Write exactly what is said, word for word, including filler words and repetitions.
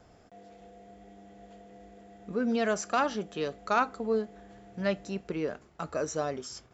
вы мне расскажете, как вы на Кипре оказались?